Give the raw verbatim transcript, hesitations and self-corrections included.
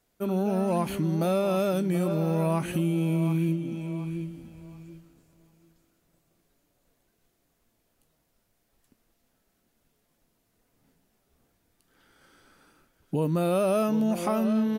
الرحمن الرحيم وما محمد